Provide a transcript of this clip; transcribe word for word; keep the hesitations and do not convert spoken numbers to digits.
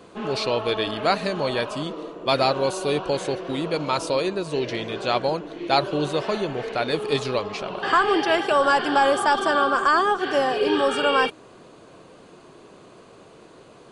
مشاوره‌ای و حمایتی و در راستای پاسخگویی به مسائل زوجین جوان در حوزه‌های مختلف اجرا می‌شود. همون جایی که اومدیم برای ثبت نام عقد این موضوع رو